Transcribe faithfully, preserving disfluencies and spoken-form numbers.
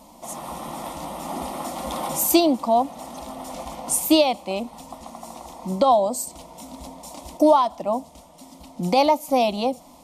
cinco, siete, dos, cuatro de la serie